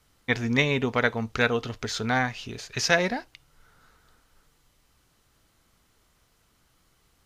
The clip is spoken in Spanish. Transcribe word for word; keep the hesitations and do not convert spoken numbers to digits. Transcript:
tener dinero para comprar otros personajes. ¿Esa era?